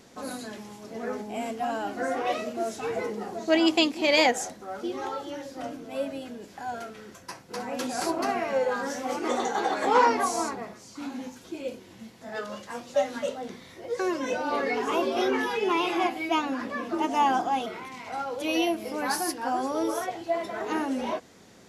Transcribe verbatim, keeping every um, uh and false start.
And, uh, what do you think it is? Maybe, um, rice. Um, I think he might have found about, like, three or four skulls. Um,